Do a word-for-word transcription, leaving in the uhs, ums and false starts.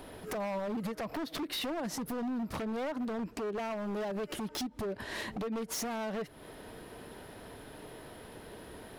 En, il est en construction, c'est pour nous une première. Donc là, on est avec l'équipe de médecins